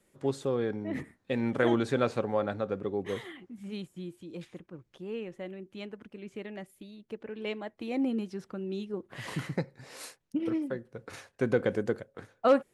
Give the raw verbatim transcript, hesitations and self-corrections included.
puso en, en revolución las hormonas, no te preocupes. Sí, sí, sí, es, pero ¿por qué? O sea, no entiendo por qué lo hicieron así. ¿Qué problema tienen ellos conmigo? Perfecto. Te toca, te toca. Ok,